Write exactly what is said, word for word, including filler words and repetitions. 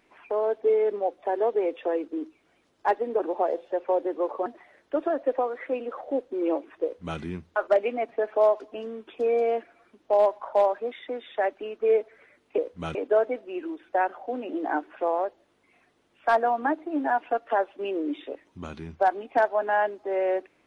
افراد مبتلا به اچ آی وی از این داروها استفاده بکن، دو تا اتفاق خیلی خوب میفته. بله. اولین اتفاق این که با کاهش شدید تعداد ویروس در خون این افراد سلامت این افراد تضمین میشه. بله. و میتوانند